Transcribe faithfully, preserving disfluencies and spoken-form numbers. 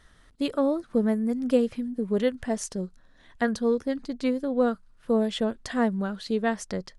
The old woman then gave him the wooden pestle, and told him to do the work for a short time while she rested.